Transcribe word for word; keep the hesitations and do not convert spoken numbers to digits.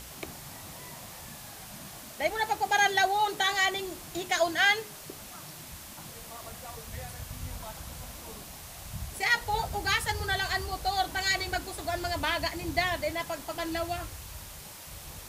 Dahil mo na pagpabaran lawon, tanga ning ikaunan. Siya po, ugasan mo na lang ang motor, tanga ning magkusugan mga baga ninda, dahil na pagpabanlawa.